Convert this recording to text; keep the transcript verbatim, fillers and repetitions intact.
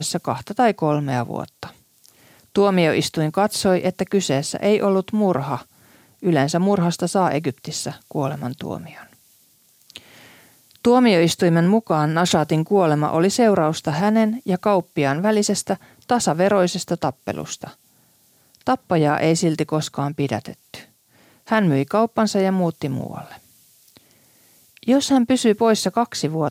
kahta tai kolmea vuotta. Tuomioistuin katsoi, että kyseessä ei ollut murha. Yleensä murhasta saa Egyptissä kuolemantuomion. Tuomioistuimen mukaan Nashatin kuolema oli seurausta hänen ja kauppiaan välisestä tasaveroisesta tappelusta. Tappajaa ei silti koskaan pidätetty. Hän myi kauppansa ja muutti muualle. Jos hän pysyi poissa kaksi vuotta,